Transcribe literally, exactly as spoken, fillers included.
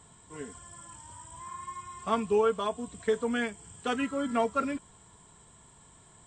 हम दो बापू खेतों में, कभी कोई नौकर नहीं।